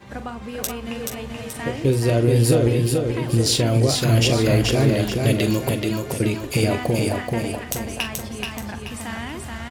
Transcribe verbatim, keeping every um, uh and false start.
Zarin Zarin Nishangwa Sharia Uganda na Democratic Air Congo.